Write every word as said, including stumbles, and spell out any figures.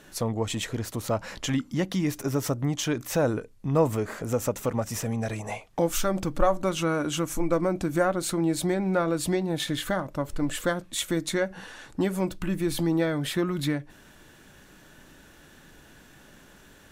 chcą głosić Chrystusa. Czyli jaki jest zasadniczy cel nowych zasad formacji seminaryjnej? Owszem, to prawda, że, że fundamenty wiary są niezmienne, ale zmienia się świat, a w tym świat, świecie niewątpliwie zmieniają się ludzie.